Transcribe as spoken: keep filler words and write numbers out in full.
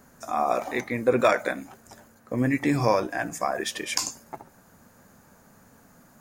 are a kindergarten, community hall and fire station.